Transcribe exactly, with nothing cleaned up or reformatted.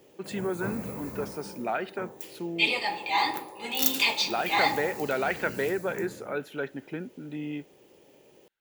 sind und dass das leichter zu leichter oder leichter wählbar ist als vielleicht eine Clinton, die